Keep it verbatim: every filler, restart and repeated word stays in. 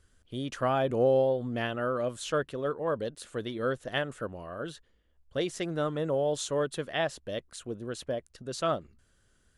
He tried all manner of circular orbits for the Earth and for Mars, placing them in all sorts of aspects with respect to the Sun.